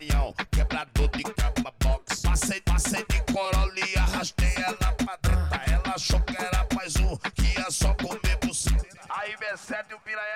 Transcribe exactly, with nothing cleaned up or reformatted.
quebrador de cama box. Passei, passei de Corolla e arrastei ela pra dentro. Ela achou que era mais um, que ia só comer por cima. Aí me sete o piranha.